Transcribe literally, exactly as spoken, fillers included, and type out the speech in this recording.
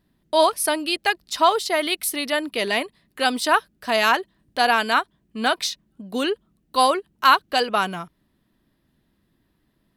ओ सङ्गीतक छओ शैलीक सृजन कयलनि, क्रमशः ख्याल, तराना, नक्श, गुल, कौल आ कलबाना।